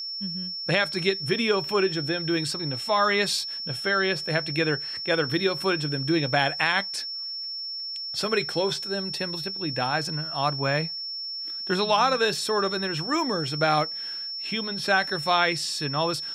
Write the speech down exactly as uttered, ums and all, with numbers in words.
Mm-hmm. They have to get video footage of them doing something nefarious, nefarious. They have to gather gather video footage of them doing a bad act. Somebody close to them typically dies in an odd way. There's a lot of this sort of, and there's rumors about human sacrifice and all this.